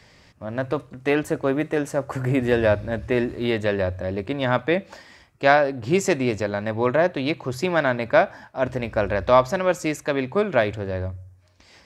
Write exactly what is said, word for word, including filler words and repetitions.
वरना तो तेल से, कोई भी तेल से आपको घी जल जाता है, तेल ये जल जाता है, लेकिन यहाँ पे क्या घी से दिए जलाने बोल रहा है, तो ये खुशी मनाने का अर्थ निकल रहा है। तो ऑप्शन नंबर सी इसका बिल्कुल राइट हो जाएगा।